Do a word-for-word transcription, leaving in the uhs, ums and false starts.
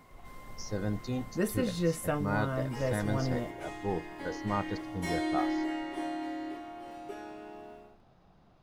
seventeen This students is just someone that's wanting it. Both the smartest in their class.